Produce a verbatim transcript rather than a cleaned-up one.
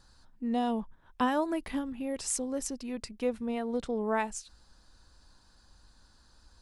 No, I only come here to solicit you to give me a little rest.